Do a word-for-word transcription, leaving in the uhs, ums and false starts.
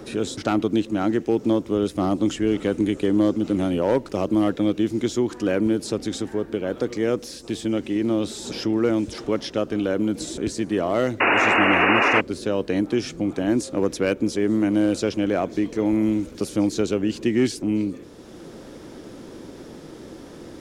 Das Standort nicht mehr angeboten hat, weil es Verhandlungsschwierigkeiten gegeben hat mit dem Herrn Jauch. Da hat man Alternativen gesucht. Leibniz hat sich sofort bereit erklärt. Die Synergien aus Schule und Sportstadt in Leibniz ist ideal. Das ist meine Heimatstadt, das ist sehr authentisch, Punkt eins. Aber zweitens eben eine sehr schnelle Abwicklung, das für uns sehr, sehr wichtig ist. Und